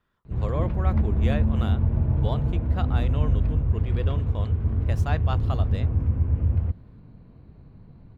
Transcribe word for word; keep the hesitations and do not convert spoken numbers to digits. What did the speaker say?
ঘৰৰ পৰা কঢ়িয়াই অনা বন শিক্ষা আইনৰ নতুন প্ৰতিবেদনখন থেঁচাই পাঠশালাতে